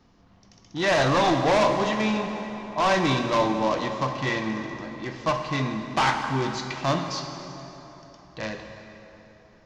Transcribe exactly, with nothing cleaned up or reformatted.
Yeah, lol what? What do you mean? I mean lol what? You fucking, you fucking backwards cunt. Dead.